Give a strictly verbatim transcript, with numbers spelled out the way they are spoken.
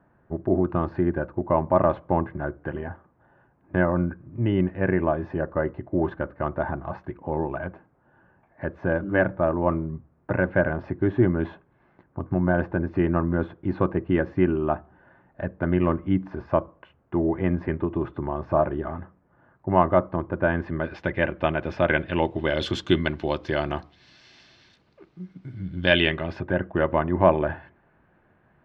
kun puhutaan siitä, että kuka on paras Bond-näyttelijä, ne on niin erilaisia kaikki kuusi, jotka on tähän asti olleet. Että se vertailu on preferenssikysymys, mutta mun mielestäni siinä on myös iso tekijä sillä, että milloin itse sattuu ensin tutustumaan sarjaan. Kun mä oon katsonut tätä ensimmäistä kertaa näitä sarjan elokuvia joskus kymmenvuotiaana veljen kanssa, terkkuja vaan Juhalle,